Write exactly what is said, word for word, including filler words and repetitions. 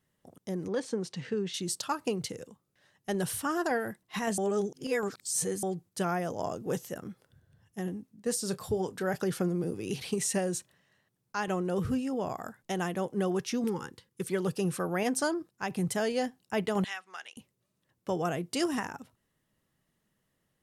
and listens to who she's talking to. And the father has a little little dialogue with them. And this is a quote directly from the movie. He says, "I don't know who you are, and I don't know what you want. If you're looking for ransom, I can tell you I don't have money. But what I do have